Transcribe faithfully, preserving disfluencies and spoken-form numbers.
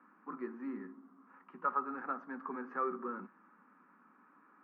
burguesia que está fazendo renascimento comercial e urbano.